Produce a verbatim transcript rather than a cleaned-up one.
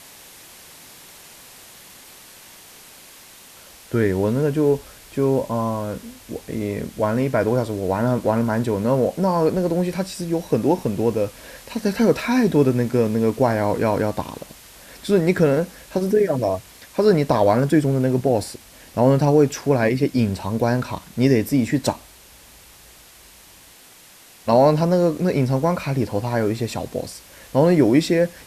对，我那个就就呃，我也玩了一百多个小时，我玩了玩了蛮久。那我那那个东西它其实有很多很多的，它它它有太多的那个那个怪要要要打了。就是你可能它是这样的，它是你打完了最终的那个 boss，然后呢，它会出来一些隐藏关卡，你得自己去找。然后它那个那隐藏关卡里头，它还有一些小 boss。然后呢，有一些